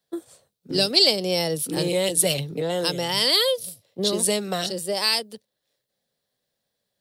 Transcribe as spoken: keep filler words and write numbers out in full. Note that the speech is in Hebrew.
לא מילניאלס. זה, מילניאלס. המילניאלס? שזה מה? שזה עד...